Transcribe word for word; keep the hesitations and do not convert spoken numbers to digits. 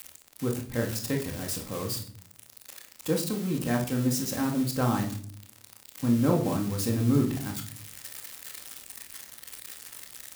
With a parent's ticket, I suppose. Just a week after Missus Adams died, when no one was in a mood to ask